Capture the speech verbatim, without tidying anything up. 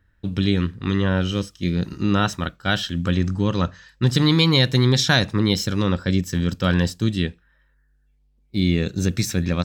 Блин, у меня жесткий насморк, кашель, болит горло. Но тем не менее это не мешает мне все равно находиться в виртуальной студии и записывать для вас